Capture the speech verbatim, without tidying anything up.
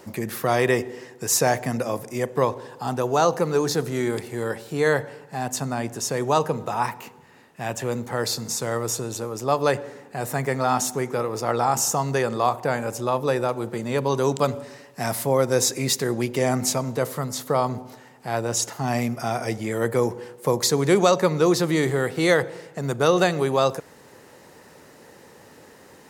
Good Friday, the second of April, and I welcome those of you who are here uh, tonight to say welcome back uh, to in-person services. It was lovely uh, thinking last week that it was our last Sunday in lockdown. It's lovely that we've been able to open uh, for this Easter weekend, some difference from uh, this time uh, a year ago, folks. So we do welcome those of you who are here in the building. We welcome